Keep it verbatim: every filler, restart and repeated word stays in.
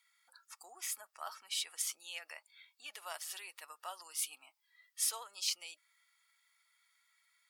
вкусно пахнущего снега, едва взрытого полозьями, солнечной